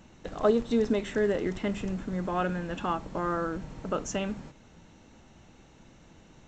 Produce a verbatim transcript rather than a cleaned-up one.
all you have to do is make sure that your tension from your bottom and the top are about the same.